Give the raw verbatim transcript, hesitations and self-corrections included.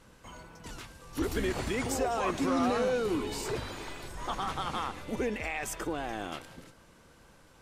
Ripping it big time, bros. What an ass clown.